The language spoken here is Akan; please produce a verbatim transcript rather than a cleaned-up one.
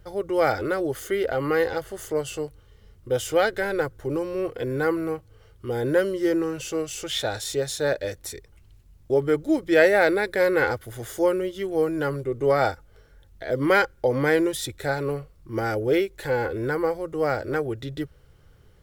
ahodoɔ a na wofiri aman afoforo so bɛsoa Ghana po no mu nnam no ma namye no nso so hyɛ aseɛ sɛ ɛte. Wɔbɛgu beaeɛ a na Ghana apofofoɔ no yi wɔn nam dodoɔ a ɛma ɔman no sika no ma wei ka nam ahodoɔ a na wɔdidi